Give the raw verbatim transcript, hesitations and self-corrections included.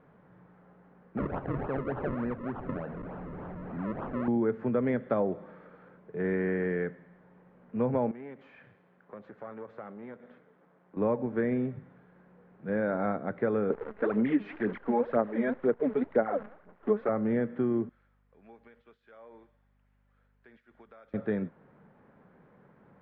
na questão do orçamento do estádio. Isso é fundamental. É, normalmente, quando se fala em orçamento, logo vem, né, a, aquela, aquela mística de que o orçamento é complicado, que o orçamento, o movimento social tem dificuldade de entender.